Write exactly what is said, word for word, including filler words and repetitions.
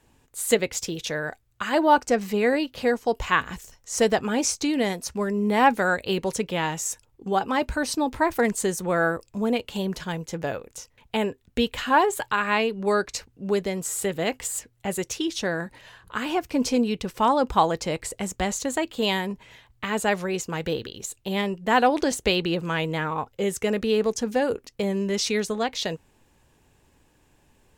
civics teacher, I walked a very careful path so that my students were never able to guess what my personal preferences were when it came time to vote. And because I worked within civics as a teacher, I have continued to follow politics as best as I can as I've raised my babies. And that oldest baby of mine now is going to be able to vote in this year's election.